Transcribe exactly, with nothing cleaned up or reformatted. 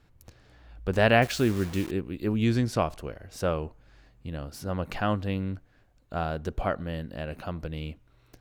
But that actually reduced it, it using software. So, you know, some accounting uh, department at a company